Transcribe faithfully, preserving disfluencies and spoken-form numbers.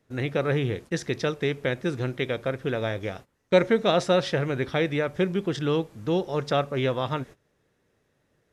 नहीं कर रही है। इसके चलते पैंतीस घंटे का कर्फ्यू लगाया गया। कर्फ्यू का असर शहर में दिखाई दिया, फिर भी कुछ लोग दो और चार पहिया वाहन